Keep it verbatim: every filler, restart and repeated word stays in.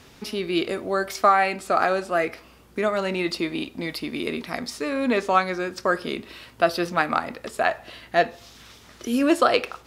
T V. It works fine, so I was like, we don't really need a T V, new T V anytime soon as long as it's working. That's just my mindset. And he was like,